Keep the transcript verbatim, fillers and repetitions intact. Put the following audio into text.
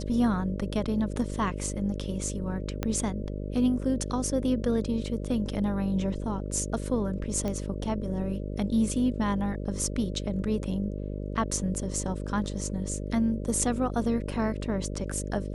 beyond the getting of the facts in the case you are to present. It includes also the ability to think and arrange your thoughts, a full and precise vocabulary, an easy manner of speech and breathing, absence of self-consciousness, and the several other characteristics of